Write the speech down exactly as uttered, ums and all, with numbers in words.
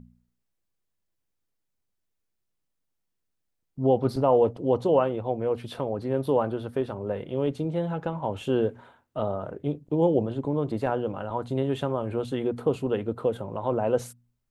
我不知道，我我做完以后没有去称，我今天做完就是非常累，因为今天它刚好是，呃，因因为我们是公众节假日嘛，然后今天就相当于说是一个特殊的一个课程，然后来了